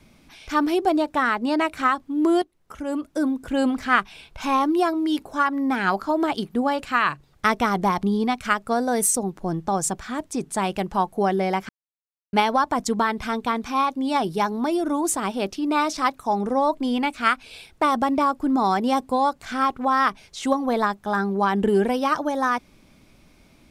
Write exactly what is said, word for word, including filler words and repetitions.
ทำให้บรรยากาศเนี่ยนะคะมืดครึ้มอึมครึมค่ะแถมยังมีความหนาวเข้ามาอีกด้วยค่ะอากาศแบบนี้นะคะก็เลยส่งผลต่อสภาพจิตใจกันพอควรเลยล่ะค่ะแม้ว่าปัจจุบันทางการแพทย์เนี่ยยังไม่รู้สาเหตุที่แน่ชัดของโรคนี้นะคะแต่บรรดาคุณหมอเนี่ยก็คาดว่าช่วงเวลากลางวันหรือระยะเวลา